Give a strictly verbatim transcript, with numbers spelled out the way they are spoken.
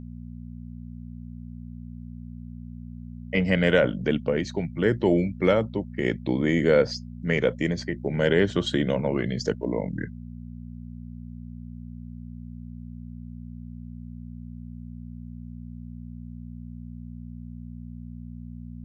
En general, del país completo, un plato que tú digas, mira, tienes que comer eso si no, no viniste a Colombia.